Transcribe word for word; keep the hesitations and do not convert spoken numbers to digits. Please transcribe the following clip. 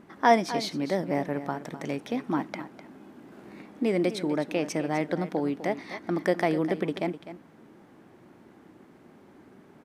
അതിനുശേഷം ഇത് വേറൊരു പാത്രത്തിലേക്ക് മാറ്റാം. ഇനി ഇതിൻ്റെ ചൂടൊക്കെ ചെറുതായിട്ടൊന്ന് പോയിട്ട് നമുക്ക് കൈകൊണ്ട് പിടിക്കാൻ